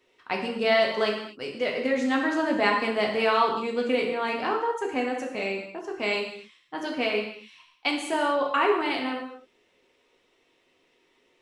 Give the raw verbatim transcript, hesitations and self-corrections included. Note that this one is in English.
I can get like like, there there's numbers on the back end that they all you look at it and you're like, "Oh, that's okay, that's okay, that's okay, that's okay." And so I went and I